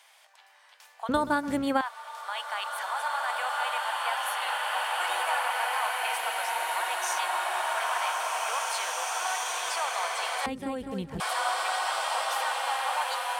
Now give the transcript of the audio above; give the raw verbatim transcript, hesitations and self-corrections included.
この番組は毎回さまざまな業界で活躍するトップリーダーの方をゲストとしてお招きし、これまでよんじゅうろくまんにん以上の人材教育に携わってきた青木さんと共に